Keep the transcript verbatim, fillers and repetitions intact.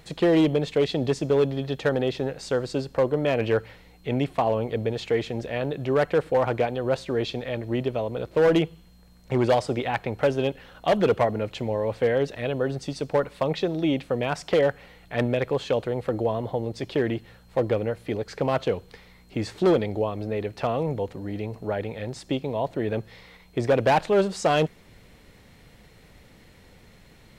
Security Administration Disability Determination Services Program Manager in the following administrations and Director for Hagåtña Restoration and Redevelopment Authority. He was also the acting president of the Department of Chamorro Affairs and Emergency Support Function Lead for Mass Care and Medical Sheltering for Guam Homeland Security for Governor Felix Camacho. He's fluent in Guam's native tongue, both reading, writing, and speaking, all three of them. He's got a Bachelor's of Science